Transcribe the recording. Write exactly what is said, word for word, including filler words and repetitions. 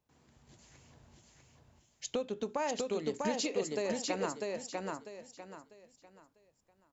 Что ты тупая, что ли? Включи СТС канал.